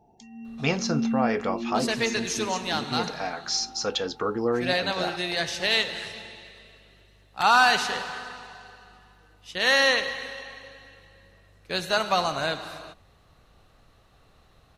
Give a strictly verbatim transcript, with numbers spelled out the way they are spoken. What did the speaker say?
Manson thrived off high consensus deviant acts such as burglary and theft. Şey, gözlerim bağlanıb.